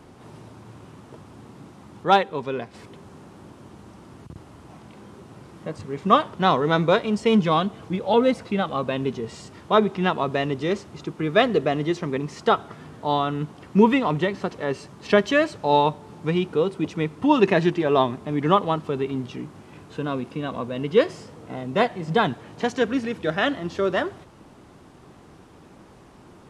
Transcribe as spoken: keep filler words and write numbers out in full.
Right over left. That's if not. Now remember, in Saint John, we always clean up our bandages. Why we clean up our bandages is to prevent the bandages from getting stuck on moving objects such as stretchers or vehicles which may pull the casualty along, and we do not want further injury. So now we clean up our bandages, and that is done. Chester, please lift your hand and show them.